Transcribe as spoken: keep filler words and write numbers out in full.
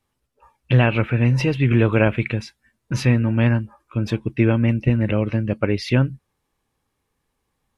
Las referencias bibliográficas se enumeran consecutivamente en el orden de aparición.